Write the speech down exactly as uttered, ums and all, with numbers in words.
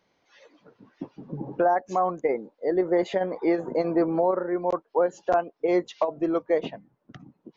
Black Mountain elevation is in the more remote western edge of the location.